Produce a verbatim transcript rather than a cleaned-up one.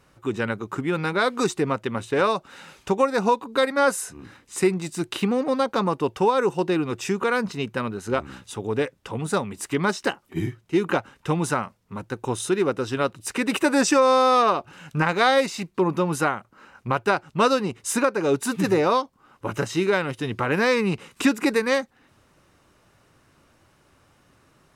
じゃなく首を長くして待ってましたよ。ところで報告があります、うん、先日着物仲間ととあるホテルの中華ランチに行ったのですが、うん、そこでトムさんを見つけました。えっていうかトムさんまたこっそり私の後つけてきたでしょう。長い尻尾のトムさん、また窓に姿が映ってたよ私以外の人にバレないように気をつけてね。